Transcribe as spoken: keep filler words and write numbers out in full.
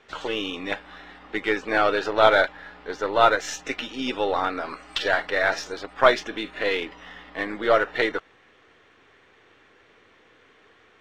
clean, because now there's a lot of there's a lot of sticky evil on them, jackass. There's a price to be paid, and we ought to pay the